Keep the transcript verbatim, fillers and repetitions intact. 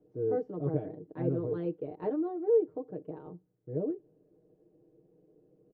The, Personal okay. preference. I, I don't like it. I don't know. I'm really a cold cut gal. Really?